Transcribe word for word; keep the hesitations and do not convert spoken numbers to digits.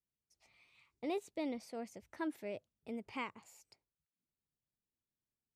and it's been a source of comfort in the past.